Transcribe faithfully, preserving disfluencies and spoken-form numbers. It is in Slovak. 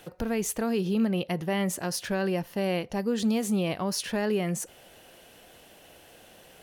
prvej strohy hymny Advance Australia Fair tak už neznie Australians